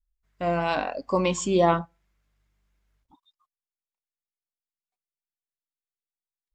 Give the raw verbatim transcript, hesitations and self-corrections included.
eh, come sia.